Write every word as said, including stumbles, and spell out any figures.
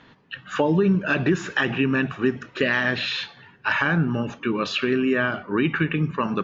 Following a disagreement with Cash, Ahern moved to Australia, retreating from the